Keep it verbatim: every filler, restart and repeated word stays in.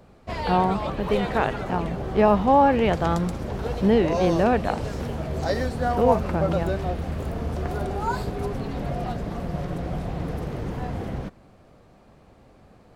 Ja, med din kar. Ja. Jag har redan nu i lördags. Då sjöng jag.